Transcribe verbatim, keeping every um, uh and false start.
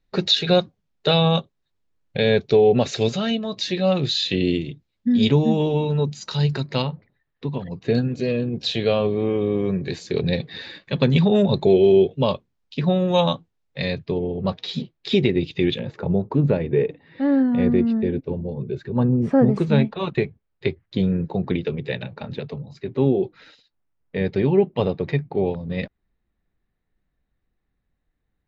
く違った、えっと、まあ、素材も違うし、うんうん。色の使い方とかも全然違うんですよね。やっぱ日本はこう、まあ、基本は、えっと、まあ、木、木でできてるじゃないですか。木材で、うえーできんうん。てると思うんですけど、まあ、そうで木すね。材か鉄、鉄筋コンクリートみたいな感じだと思うんですけど、えっと、ヨーロッパだと結構ね、